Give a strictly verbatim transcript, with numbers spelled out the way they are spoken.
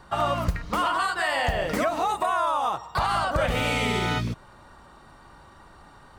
Muhammad, Yehovah, Abraham.